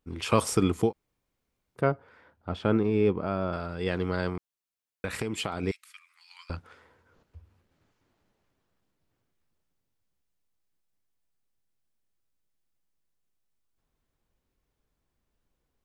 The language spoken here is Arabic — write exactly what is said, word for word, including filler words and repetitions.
الشخص اللي فوق، عشان ايه يبقى يعني ما يرخمش عليك في الموضوع ده.